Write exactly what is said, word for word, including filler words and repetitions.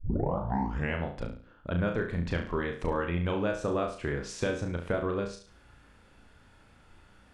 Hamilton, another contemporary authority no less illustrious, says in The Federalist,